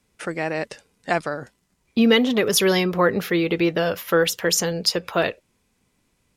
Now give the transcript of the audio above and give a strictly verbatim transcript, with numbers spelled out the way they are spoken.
forget it ever. You mentioned it was really important for you to be the first person to put